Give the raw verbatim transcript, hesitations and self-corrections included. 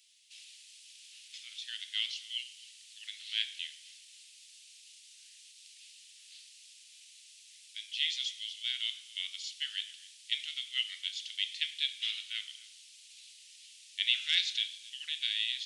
Let us hear the gospel according to Matthew. Then Jesus was led up by the Spirit into the wilderness to be tempted by the devil. And he fasted forty days